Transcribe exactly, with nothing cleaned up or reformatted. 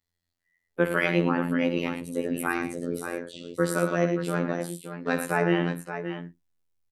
But for anyone, for anyone interested in science and research, we're so glad you joined us. Let's dive in. Let's dive in.